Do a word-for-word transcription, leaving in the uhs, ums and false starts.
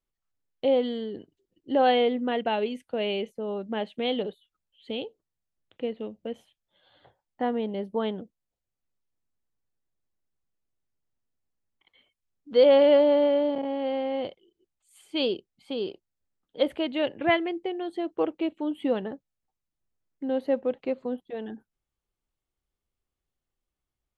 El, lo del malvavisco, eso, marshmallows, ¿sí? Que eso pues también es bueno. De... Sí, sí. Es que yo realmente no sé por qué funciona. No sé por qué funciona.